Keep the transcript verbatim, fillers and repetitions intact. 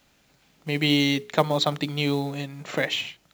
maybe come out something new and fresh